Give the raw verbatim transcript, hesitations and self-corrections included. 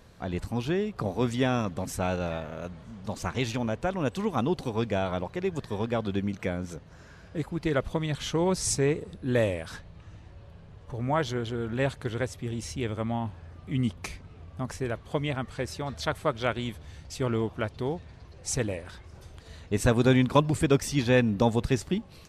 à l'étranger, quand on revient dans sa, dans sa région natale, on a toujours un autre regard. Alors quel est votre regard de deux mille quinze ? Écoutez, la première chose, c'est l'air. Pour moi, je, je, l'air que je respire ici est vraiment unique. Donc c'est la première impression, chaque fois que j'arrive sur le haut plateau, c'est l'air. Et ça vous donne une grande bouffée d'oxygène dans votre esprit ?